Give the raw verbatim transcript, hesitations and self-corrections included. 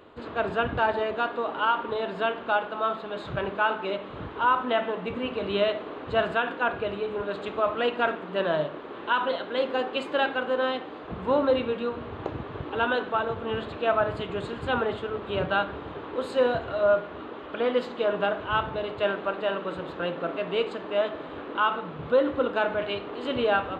इसका रिज़ल्ट आ जाएगा तो आपने रिज़ल्ट कार्ड तमाम सेमेस्टर का निकाल के आपने अपने डिग्री के लिए या रिज़ल्ट कार्ड के लिए यूनिवर्सिटी को अप्लाई कर देना है। आपने अप्लाई कर किस तरह कर देना है वो मेरी वीडियो अल्लामा इकबाल ओपन यूनिवर्सिटी के हवाले से जो सिलसिला मैंने शुरू किया था उस प्लेलिस्ट के अंदर आप मेरे चैनल पर चैनल को सब्सक्राइब करके देख सकते हैं। आप बिल्कुल घर बैठे इजीली आप